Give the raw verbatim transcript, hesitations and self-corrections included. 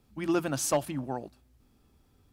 We live in a selfie world.